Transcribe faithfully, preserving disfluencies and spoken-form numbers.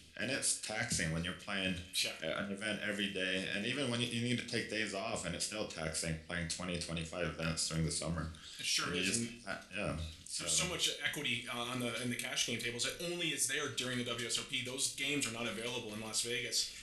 And it's taxing when you're playing sure. an event every day. And even when you, you need to take days off, and it's still taxing playing twenty, twenty-five events during the summer. It sure is. Just, yeah. So. There's so much equity on the in the cash game tables that only is there during the W S O P. Those games are not available in Las Vegas.